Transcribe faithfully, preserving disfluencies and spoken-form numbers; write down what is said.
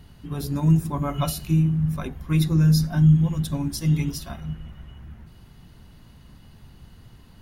She was known for her husky, vibrato-less and monotone singing style.